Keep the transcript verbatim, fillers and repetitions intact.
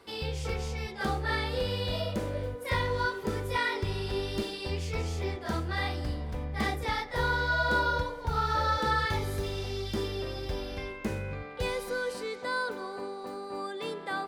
事事都满意，在我夫家里事事都满意，大家都欢喜。耶稣是道路，领导